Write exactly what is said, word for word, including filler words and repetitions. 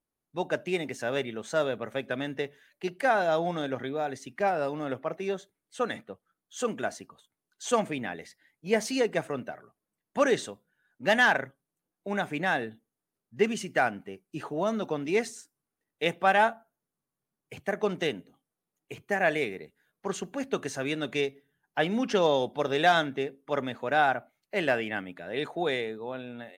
Boca tiene que saber, y lo sabe perfectamente, que cada uno de los rivales y cada uno de los partidos son esto, son clásicos, son finales, y así hay que afrontarlo. Por eso, ganar una final de visitante y jugando con diez es para estar contento, estar alegre. Por supuesto que sabiendo que hay mucho por delante, por mejorar en la dinámica del juego, en,